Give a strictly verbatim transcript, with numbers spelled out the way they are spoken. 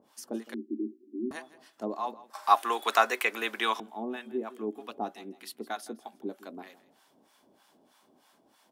इसका लिंक है। तब आप आप लोगों को बता दें कि अगले वीडियो हम ऑनलाइन भी आप लोगों को बता देंगे किस प्रकार से फॉर्म फिलअप करना है।